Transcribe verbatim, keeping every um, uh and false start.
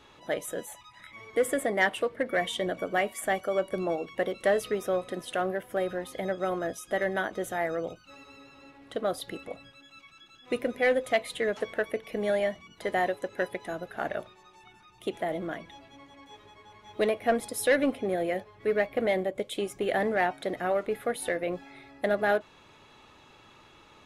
places. This is a natural progression of the life cycle of the mold, but it does result in stronger flavors and aromas that are not desirable to most people. We compare the texture of the perfect camellia to that of the perfect avocado. Keep that in mind. When it comes to serving camellia, we recommend that the cheese be unwrapped an hour before serving and allowed